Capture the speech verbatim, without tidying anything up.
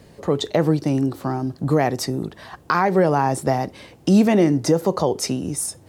Approach everything from gratitude. I realized that even in difficulties,